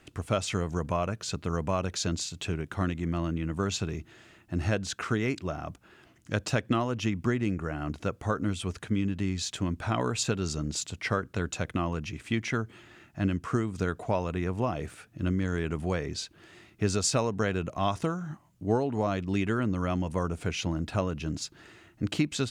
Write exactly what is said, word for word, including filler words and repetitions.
professor of robotics at the Robotics Institute at Carnegie Mellon University, and heads Create Lab, a technology breeding ground that partners with communities to empower citizens to chart their technology future and improve their quality of life in a myriad of ways. He is a celebrated author, worldwide leader in the realm of artificial intelligence, and keeps